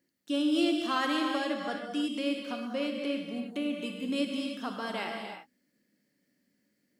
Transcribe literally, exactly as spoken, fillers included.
केइयें थाह्‌रें पर बत्ती दे खंभे ते बूह्टे डिग्गने दी खबर ऐ।